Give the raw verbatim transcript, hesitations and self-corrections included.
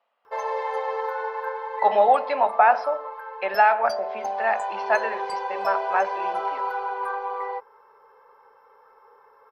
Como último paso, el agua se filtra y sale del sistema más limpio.